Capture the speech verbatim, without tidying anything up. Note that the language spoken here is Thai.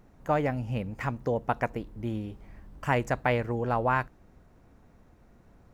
ก็ยังเห็นทำตัวปกติดีใครจะไปรู้ล่ะว่า